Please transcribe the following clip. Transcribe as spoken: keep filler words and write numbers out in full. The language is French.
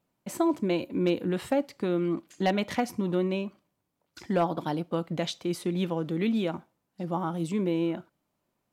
Mais, mais le fait que la maîtresse nous donnait l'ordre à l'époque d'acheter ce livre, de le lire, et voir un résumé,